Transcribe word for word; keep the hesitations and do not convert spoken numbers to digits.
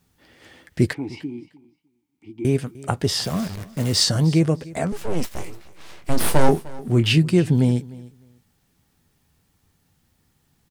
because he, he gave up his son, and his son gave up everything. And so, would you give me